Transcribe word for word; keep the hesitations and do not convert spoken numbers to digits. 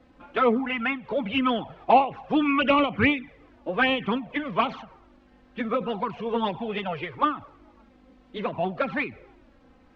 de hoe les mêmes compliments. Oh, fume dans la pluie, au vingt ans que tu me fasses. Tu ne veux pas encore souvent en causer dans chez moi. Il va pas au café.